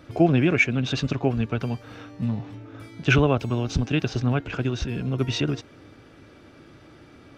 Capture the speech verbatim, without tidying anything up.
Церковные, верующие, но не совсем церковные, поэтому, ну, тяжеловато было вот смотреть, осознавать, приходилось много беседовать.